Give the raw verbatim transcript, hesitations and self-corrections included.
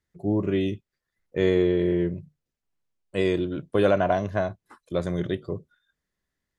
curry, eh, el pollo a la naranja, que lo hace muy rico.